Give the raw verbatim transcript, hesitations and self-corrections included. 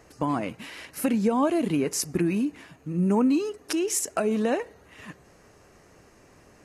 Baie. Vir jare reeds broei nonnie kiesuile